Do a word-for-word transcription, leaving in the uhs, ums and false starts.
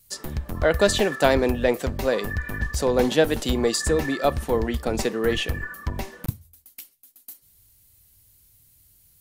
are a question of time and length of play, so longevity may still be up for reconsideration.